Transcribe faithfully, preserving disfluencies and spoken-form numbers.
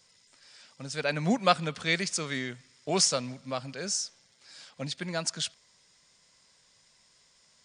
Und es wird eine mutmachende Predigt, so wie Ostern mutmachend ist. Und ich bin ganz gespannt.